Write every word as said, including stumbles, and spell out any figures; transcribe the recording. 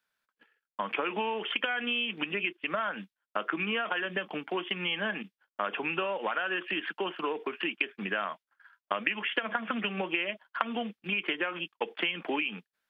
어, 결국 시간이 문제겠지만 어, 금리와 관련된 공포 심리는 어, 좀 더 완화될 수 있을 것으로 볼 수 있겠습니다. 어, 미국 시장 상승 종목에 항공기 제작 업체인 보잉,